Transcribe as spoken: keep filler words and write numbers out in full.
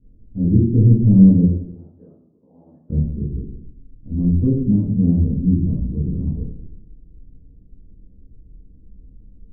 I reached the hotel and looked fresh bridges, and my first mountain ramble in Utah was accomplished.